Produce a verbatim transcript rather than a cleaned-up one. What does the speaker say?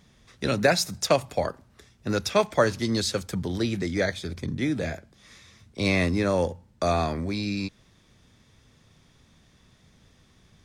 You know, that's the tough part. And the tough part is getting yourself to believe that you actually can do that. And, you know, um, we...